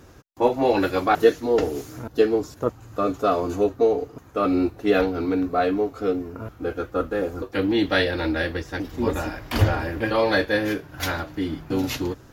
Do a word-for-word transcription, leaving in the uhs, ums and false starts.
หกโมงแล้วก็บ่ายเจ็ดโมงเจ็ดโมงตอนเช้าหกโมงตอนเที่ยงมันบ่ายโมงครึ่งแล้วก็ตอนแรกก็มีใบอันนั้นได้ใบสังบ่ได้ได้จองได้แต่ห้าปีสูงสุด